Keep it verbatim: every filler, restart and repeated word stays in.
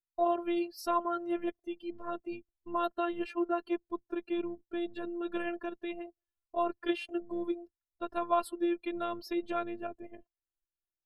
और वे सामान्य व्यक्ति की भांति माता यशोदा के पुत्र के रूप में जन्म ग्रहण करते हैं और कृष्ण, गोविंद तथा वासुदेव के नाम से जाने जाते हैं।